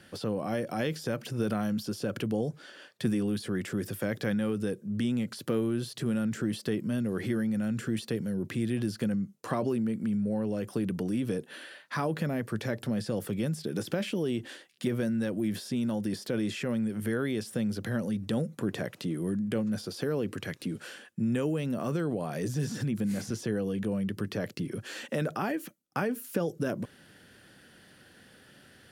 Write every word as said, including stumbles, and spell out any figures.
So I, I accept that I'm susceptible to the illusory truth effect. I know that being exposed to an untrue statement or hearing an untrue statement repeated is going to probably make me more likely to believe it. How can I protect myself against it, especially given that we've seen all these studies showing that various things apparently don't protect you or don't necessarily protect you. Knowing otherwise isn't even necessarily going to protect you. And I've I've felt that